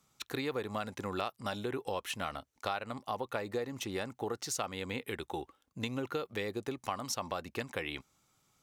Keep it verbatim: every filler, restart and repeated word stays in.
ക്രിയ വരുമാനത്തിനുള്ള നല്ലൊരു ഓപ്ഷനാണ്, കാരണം അവ കൈകാര്യം ചെയ്യാൻ കുറച്ച് സമയമേ എടുക്കൂ, നിങ്ങൾക്ക് വേഗത്തിൽ പണം സമ്പാദിക്കാൻ കഴിയും.